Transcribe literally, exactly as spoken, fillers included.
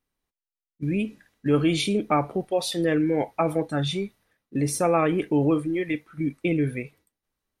Oui, le régime a proportionnellement avantagé les salariés aux revenus les plus élevés.